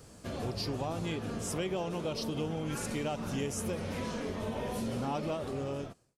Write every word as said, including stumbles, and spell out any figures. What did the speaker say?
Očuvanje svega onoga što Domovinski rat jeste, nagla,